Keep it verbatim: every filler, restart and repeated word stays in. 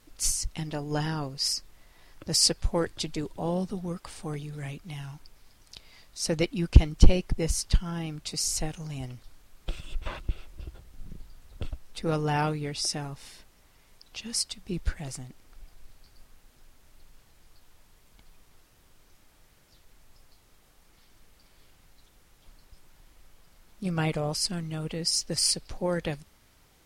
and allows the support to do all the work for you right now, so that you can take this time to settle in, to allow yourself just to be present. You might also notice the support of